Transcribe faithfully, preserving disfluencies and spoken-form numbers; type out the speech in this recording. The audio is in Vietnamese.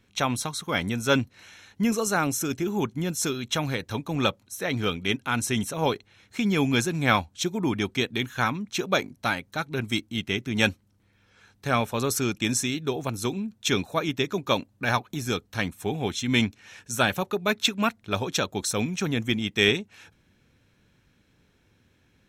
chăm sóc sức khỏe nhân dân. Nhưng rõ ràng sự thiếu hụt nhân sự trong hệ thống công lập sẽ ảnh hưởng đến an sinh xã hội khi nhiều người dân nghèo chưa có đủ điều kiện đến khám, chữa bệnh tại các đơn vị y tế tư nhân. Theo Phó Giáo sư Tiến sĩ Đỗ Văn Dũng, trưởng khoa Y tế công cộng, Đại học Y Dược Thành phố Hồ Chí Minh, giải pháp cấp bách trước mắt là hỗ trợ cuộc sống cho nhân viên y tế.